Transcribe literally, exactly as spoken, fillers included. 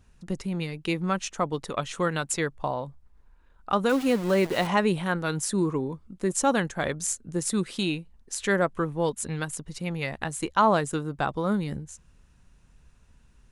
Mesopotamia gave much trouble to Ashur-natsir-pal. Although he had laid a heavy hand on Suru, the southern tribes, the Suhi, stirred up revolts in Mesopotamia as the allies of the Babylonians.